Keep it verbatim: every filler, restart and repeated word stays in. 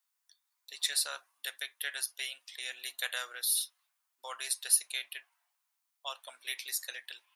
Riches are depicted as being clearly cadaverous, bodies desiccated or completely skeletal.